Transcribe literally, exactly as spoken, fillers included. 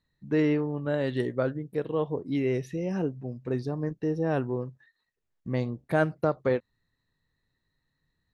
de una de J Balvin que es rojo y de ese álbum, precisamente ese álbum, me encanta, pero